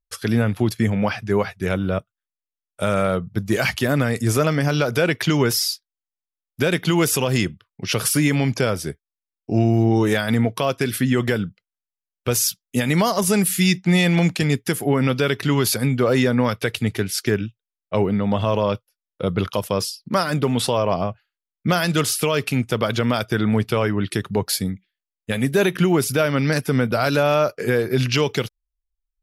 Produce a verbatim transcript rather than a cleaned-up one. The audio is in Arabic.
خلينا نفوت فيهم واحدة واحدة هلأ. أه بدي أحكي أنا يا زلمة هلأ ديريك لويس ديريك لويس رهيب وشخصية ممتازة ويعني مقاتل فيه قلب، بس يعني ما أظن في اثنين ممكن يتفقوا إنه ديريك لويس عنده أي نوع تكنيكال سكيل أو إنه مهارات بالقفص. ما عنده مصارعة، ما عنده السترايكينج تبع جماعة المويتاي والكيك بوكسينج. يعني ديريك لويس دائما معتمد على الجوكر